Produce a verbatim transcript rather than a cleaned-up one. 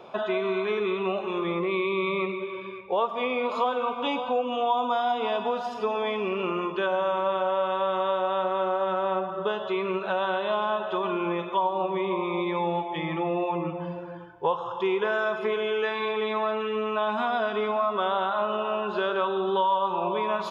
للمؤمنين وفي خلقكم وما يبث من دابة آيات لقوم يوقنون واختلاف الليل والنهار وما أنزل الله من